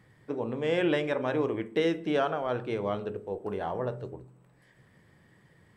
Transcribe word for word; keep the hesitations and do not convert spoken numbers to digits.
அதுக்கு ஒன்றுமே இல்லைங்கிற மாதிரி ஒரு விட்டேத்தியான வாழ்க்கையை வாழ்ந்துட்டு போகக்கூடிய அவலத்தை கொடுக்கும்.